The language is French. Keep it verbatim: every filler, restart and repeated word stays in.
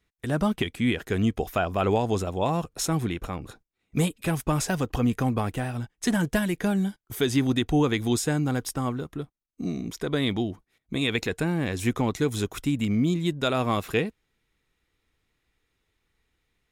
La Banque Q est reconnue pour faire valoir vos avoirs sans vous les prendre. Mais quand vous pensez à votre premier compte bancaire, tu sais, dans le temps à l'école, là, vous faisiez vos dépôts avec vos scènes dans la petite enveloppe. Là. Hum, c'était bien beau. Mais avec le temps, ce vieux compte-là vous a coûté des milliers de dollars en frais.